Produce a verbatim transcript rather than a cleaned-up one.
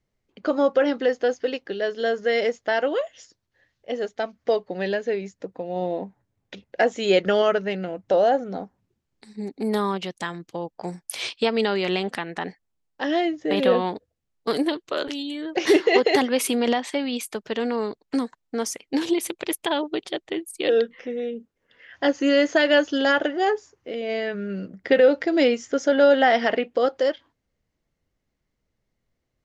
Como por ejemplo estas películas, las de Star Wars, esas tampoco me las he visto como así en orden o todas, ¿no? Ujú, no, yo tampoco. Y a mi novio le encantan, Ah, ¿en serio? pero uy, no he podido. O tal vez sí me las he visto, pero no, no, no sé, no les he prestado mucha atención. Ok. Así de sagas largas, em, creo que me he visto solo la de Harry Potter.